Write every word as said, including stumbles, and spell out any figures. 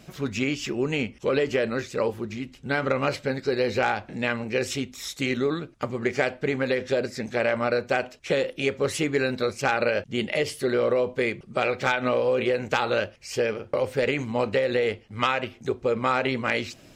fugiți, unii colegi ai noștri au fugit. Noi am rămas pentru că deja ne-am găsit stilul, am publicat primele cărți în care am arătat că e posibil într-o țară din estul Europei, balcano-orientală, să oferim modele mari după mari maestri.